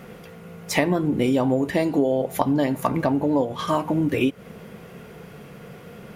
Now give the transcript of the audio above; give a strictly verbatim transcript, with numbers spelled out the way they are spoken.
請問你有無聽過粉嶺粉錦公路蝦公地